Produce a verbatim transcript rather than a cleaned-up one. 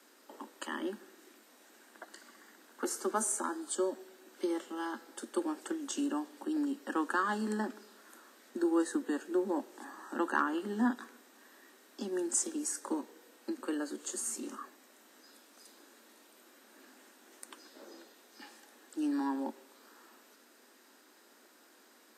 ok? Questo passaggio per tutto quanto il giro, quindi rocaille, due super duo rocaille e mi inserisco in quella successiva. Di nuovo